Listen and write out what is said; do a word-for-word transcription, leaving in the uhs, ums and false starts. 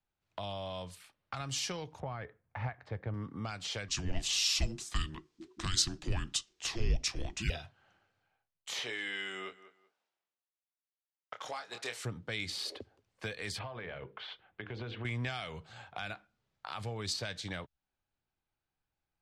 of, and I'm sure quite hectic and mad schedule. You want something, case in point, Torchwood. Yeah. To quite the different beast that is Hollyoaks. Because as we know, and I've always said, you know,